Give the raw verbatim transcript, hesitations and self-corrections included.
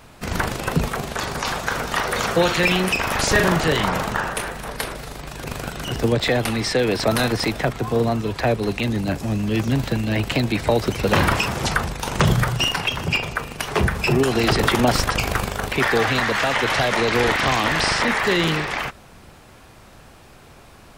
fourteen seventeen. To watch out on his service. I noticed he tucked the ball under the table again in that one movement, and uh, he can be faulted for that. The rule is that you must keep your hand above the table at all times. fifteen